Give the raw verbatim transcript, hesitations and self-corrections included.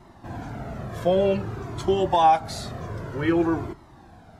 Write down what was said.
foam toolbox wielder